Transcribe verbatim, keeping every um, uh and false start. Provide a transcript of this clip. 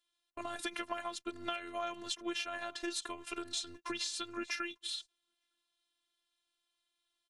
When I think of my husband now, I almost wish I had his confidence in priests and retreats.